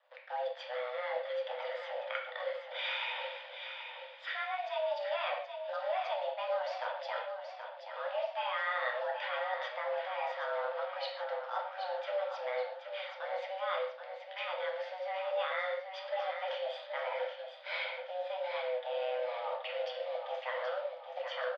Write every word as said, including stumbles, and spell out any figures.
있지만 아직 안 들었습니다. 사는 재미 중에 먹는 재미 빼놓을 수 없죠. 어릴 때야 뭐 다이어트다고 해서 먹고 싶어도 꼭 참았지만 어느 순간 나 무슨 소리냐 싶어질 때가 있어요. 인생이라는 게 뭐 별로 재미있겠어요. 그쵸?